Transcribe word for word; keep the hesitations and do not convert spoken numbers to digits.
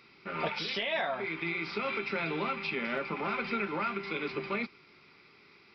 A chair? The Sofa Trend Love Chair from Robinson and Robinson is the place.